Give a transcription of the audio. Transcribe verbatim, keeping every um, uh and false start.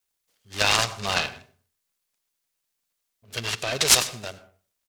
Ja, nein. Und wenn ich beide Sachen dann